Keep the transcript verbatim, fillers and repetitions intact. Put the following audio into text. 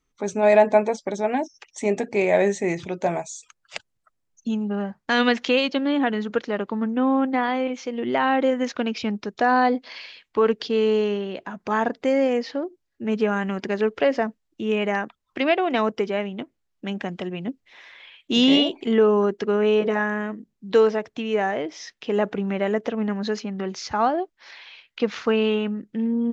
pues no eran tantas personas, siento que a veces se disfruta más. Sin duda. Además que ellos me dejaron súper claro como no, nada de celulares, desconexión total, porque aparte de eso me llevaban otra sorpresa y era primero una botella de vino, me encanta el vino, ¿Ok? y lo otro era dos actividades, que la primera la terminamos haciendo el sábado, que fue mm,